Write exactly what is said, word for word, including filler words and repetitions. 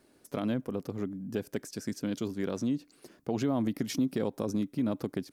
strane, podľa toho, že kde v texte si chcem niečo zvýrazniť. Používam výkričníky a otázniky na to, keď